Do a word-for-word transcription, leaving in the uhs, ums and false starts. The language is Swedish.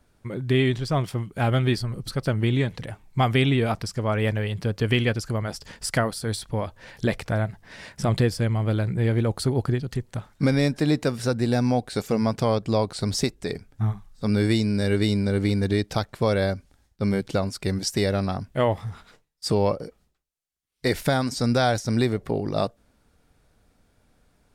Det är ju intressant, för även vi som uppskattar vill ju inte det. Man vill ju att det ska vara genuint, och jag vill ju att det ska vara mest scousers på läktaren. Samtidigt så är man väl en, jag vill också åka dit och titta. Men det är inte lite av så dilemma också, för om man tar ett lag som City, ja. som nu vinner och vinner och vinner, det är tack vare de utländska investerarna. Ja. Så är fansen där som Liverpool att